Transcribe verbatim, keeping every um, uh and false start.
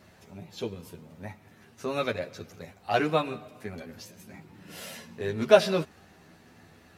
ね、処分するものね。その中でちょっとね、アルバムっていうのがありましてですね、えー、昔の